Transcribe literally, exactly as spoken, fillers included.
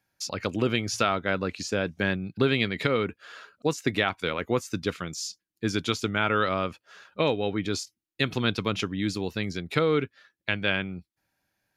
like a living style guide, like you said, Ben, living in the code. What's the gap there? Like, what's the difference? Is it just a matter of, oh, well, we just implement a bunch of reusable things in code and then